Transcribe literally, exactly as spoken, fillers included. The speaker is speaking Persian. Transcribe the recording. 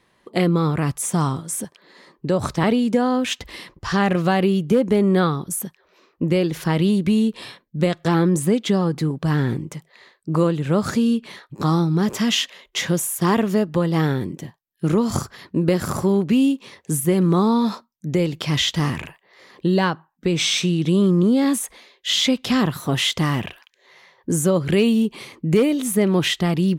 عمارت ساز. دختری داشت پروریده به ناز، دلفریبی به غمزه جادو بند، گل رخی قامتش چو سرو بلند، رخ به خوبی ز ماه دلکشتر، لب به شیرینی از شکر خوشتر. زهره‌ای دل ز مشتری